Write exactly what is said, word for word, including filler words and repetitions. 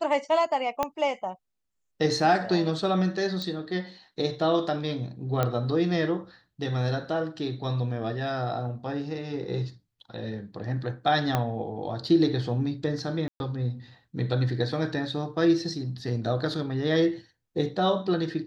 has hecho la tarea completa. Exacto, y no Claro. solamente eso, sino que he estado también guardando dinero de manera tal que cuando me vaya a un país, eh, es- eh, por ejemplo, España o, o a Chile, que son mis pensamientos, mi, mi planificación está en esos dos países, y si en dado caso que me llegue a ir, he estado planificando